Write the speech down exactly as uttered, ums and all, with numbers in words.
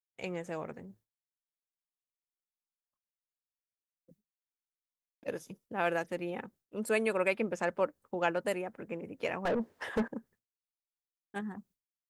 en ese orden. Pero sí, la verdad sería un sueño. Creo que hay que empezar por jugar lotería porque ni siquiera juego. Ajá.